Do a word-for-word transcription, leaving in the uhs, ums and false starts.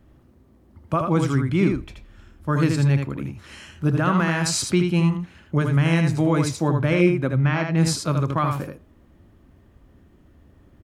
but was rebuked for his iniquity. The dumb ass, speaking with man's voice, forbade the madness of the prophet.